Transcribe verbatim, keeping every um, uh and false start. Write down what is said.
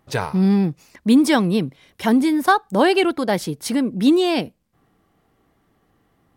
자, 음, 민지영님, 변진섭 너에게로 또다시 지금 미니에